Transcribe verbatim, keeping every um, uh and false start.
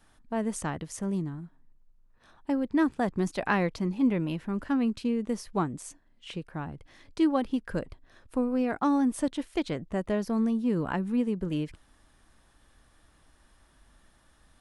by the side of Selina. "I would not let Mister Ireton hinder me from coming to you this once," she cried, "do what he could, for we are all in such a fidget that there's only you, I really believe,